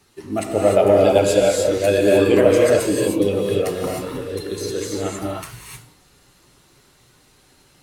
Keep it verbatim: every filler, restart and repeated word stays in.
más por la labor de darse la actividad de devolver a la sociedad un poco de lo que